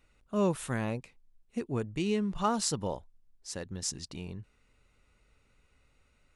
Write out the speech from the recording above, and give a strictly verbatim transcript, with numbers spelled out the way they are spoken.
"Oh, Frank, it would be impossible," said Missus Dean.